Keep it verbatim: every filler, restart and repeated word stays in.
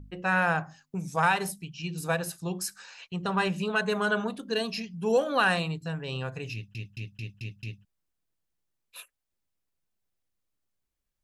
está com vários pedidos, vários fluxos, então vai vir uma demanda muito grande do online também, eu acredito.